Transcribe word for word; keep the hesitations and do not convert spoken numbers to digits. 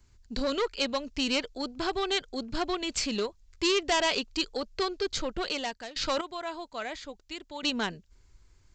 ধনুক এবং তীরের উদ্ভাবনের উদ্ভাবনী ছিল তীর দ্বারা একটি অত্যন্ত ছোট এলাকায় সরবরাহ করা শক্তির পরিমাণ।